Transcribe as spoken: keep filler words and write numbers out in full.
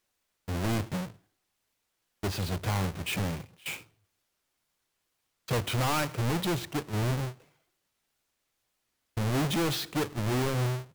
and weeping. This is a time for change. So tonight, can we just get real? Can we just get real